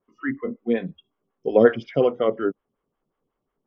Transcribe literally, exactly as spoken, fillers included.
frequent wind. The largest helicopter